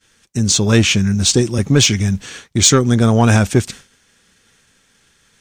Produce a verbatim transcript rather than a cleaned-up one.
insulation. In a state like Michigan, you're certainly going to want to have fifty